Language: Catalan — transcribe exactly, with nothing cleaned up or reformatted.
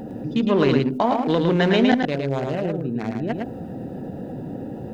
equivalent o l'abonament a preu hora ordinària